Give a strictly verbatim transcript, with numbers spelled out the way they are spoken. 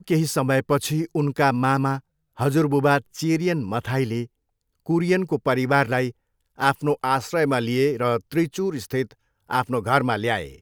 केही समयपछि उनका मामा हजुरबुबा चेरियन मथाईले कुरियनको परिवारलाई आफ्नो आश्रयमा लिए र त्रिचुरस्थित आफ्नो घरमा ल्याए।